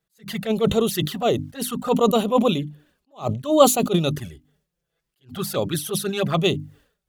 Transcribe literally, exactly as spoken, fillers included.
ଶିକ୍ଷିକାଙ୍କଠାରୁ ଶିଖିବା ଏତେ ସୁଖପ୍ରଦ ହେବ ବୋଲି ମୁଁ ଆଦୌ ଆଶା କରିନଥିଲି, କିନ୍ତୁ ସେ ଅବିଶ୍ୱସନୀୟ ଭାବେ